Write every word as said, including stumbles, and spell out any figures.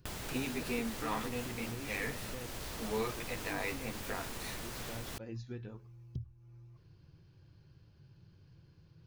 He became prominent in Paris, worked and died in France. By his widow.